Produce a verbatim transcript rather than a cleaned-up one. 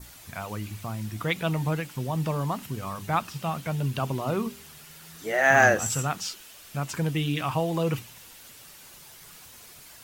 uh, where you can find the Great Gundam Project for one dollar a month. We are about to start Gundam double O. Yes. Um, so that's that's going to be a whole load of